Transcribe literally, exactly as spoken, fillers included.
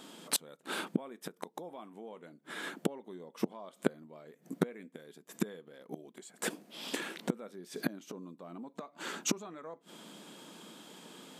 Valitsetko kovan vuoden polkujuoksuhaasteen vai perinteiset T V-uutiset? Tätä siis ensi sunnuntaina, mutta Susanne Rob